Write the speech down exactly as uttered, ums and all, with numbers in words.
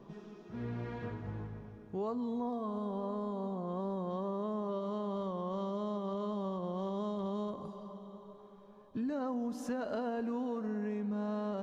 والله لو سألوا الرمال